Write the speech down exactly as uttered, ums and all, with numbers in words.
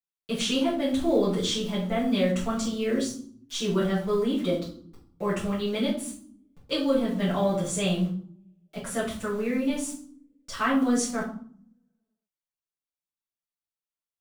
If she had been told that she had been there twenty years, she would have believed it. Or twenty minutes, it would have been all the same. Except for weariness, time was for